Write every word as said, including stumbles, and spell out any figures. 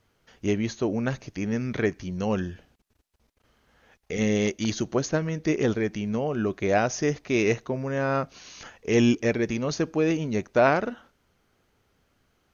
Y he visto unas que tienen retinol. Eh, y supuestamente el retinol lo que hace es que es como una... El, el retinol se puede inyectar